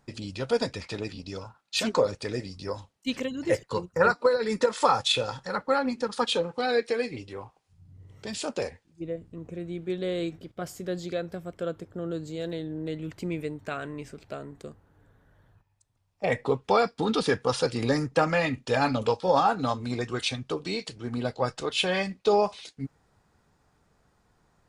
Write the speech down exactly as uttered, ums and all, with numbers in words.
Televideo, presente il televideo? C'è Sì, ancora il televideo? sì, credo di Ecco, sì. era quella l'interfaccia, era quella l'interfaccia, era quella del televideo. Pensa a te. Incredibile, incredibile che passi da gigante ha fatto la tecnologia nel- negli ultimi vent'anni soltanto. Ecco, e poi appunto si è passati lentamente anno dopo anno a milleduecento bit, duemilaquattrocento,